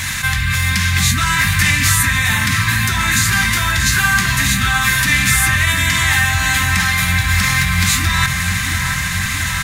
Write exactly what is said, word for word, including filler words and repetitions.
Ich mag dich sehr, Deutschland, Deutschland, ich mag dich sehr.